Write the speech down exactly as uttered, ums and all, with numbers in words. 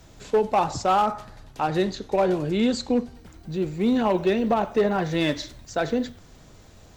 for passar, a gente corre o risco de vir alguém bater na gente. Se a gente